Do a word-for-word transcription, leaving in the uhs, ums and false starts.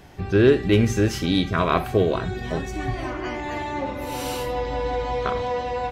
只是临时起意想要把它破完。